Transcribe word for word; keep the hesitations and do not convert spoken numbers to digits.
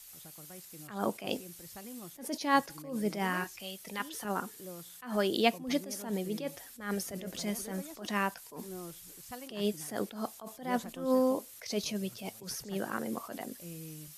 Ale OK. Na začátku videa Kate napsala: Ahoj, jak můžete sami vidět, mám se dobře, jsem v pořádku. Kate se u toho opravdu křečovitě usmívá mimochodem.